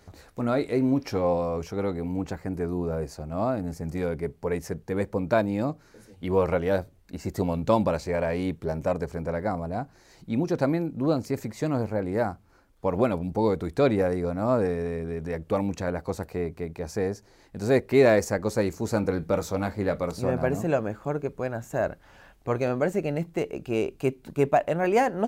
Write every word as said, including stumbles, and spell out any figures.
Bueno, hay, hay mucho, yo creo que mucha gente duda de eso, ¿no? En el sentido de que por ahí se te ve espontáneo sí. y vos en realidad hiciste un montón para llegar ahí, plantarte frente a la cámara. Y muchos también dudan si es ficción o es realidad. Por, bueno, un poco de tu historia, digo, ¿no? De, de, de actuar muchas de las cosas que, que, que haces. Entonces queda esa cosa difusa entre el personaje y la persona. Y me parece, ¿no?, lo mejor que pueden hacer. Porque me parece que en este, que, que, que en realidad no